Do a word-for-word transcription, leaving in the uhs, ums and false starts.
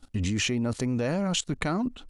Did you see nothing there?" asked the Count.